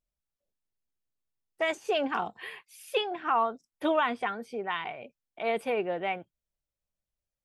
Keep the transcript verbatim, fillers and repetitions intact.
但幸好幸好突然想起来 AirTag 在